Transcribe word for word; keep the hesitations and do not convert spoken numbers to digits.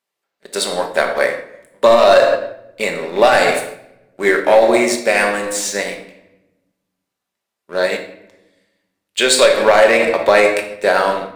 It doesn't work that way. But in life, we're always balancing, right? Just like riding a bike down